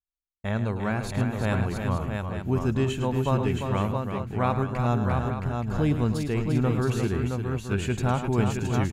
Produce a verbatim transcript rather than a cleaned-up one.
and the Raskin Family Fund, with additional funding from Robert Conrad, Cleveland State University, the Chautauqua Institute,